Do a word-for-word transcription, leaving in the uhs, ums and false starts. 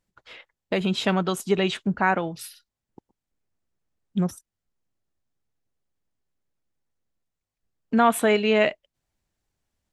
que a gente chama doce de leite com caroço. Nossa, nossa, ele é.